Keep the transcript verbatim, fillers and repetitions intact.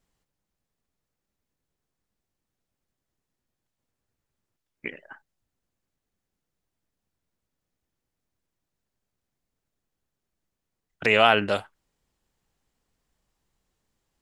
Rivaldo.